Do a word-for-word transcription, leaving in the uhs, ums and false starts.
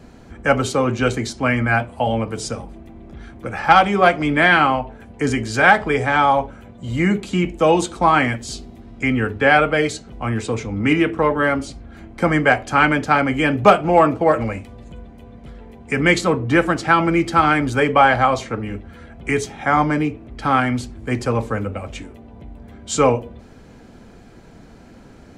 episode just explained that all in of itself. But how do you like me now is exactly how you keep those clients in your database, on your social media programs, coming back time and time again. But more importantly, it makes no difference how many times they buy a house from you. It's how many times they tell a friend about you. So